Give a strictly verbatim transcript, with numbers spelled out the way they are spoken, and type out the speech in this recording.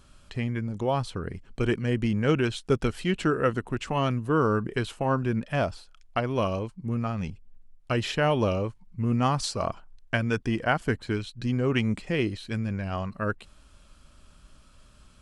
contained in the glossary, but it may be noticed that the future of the Quechuan verb is formed in S, I love, munani, I shall love, munasa, and that the affixes denoting case in the noun are